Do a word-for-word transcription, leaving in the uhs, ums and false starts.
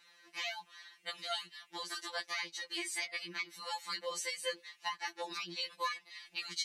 theo. Đồng thời, Bộ Giao thông Vận tải cho biết sẽ đẩy mạnh phối hợp với Bộ Xây dựng và các bộ ngành liên quan điều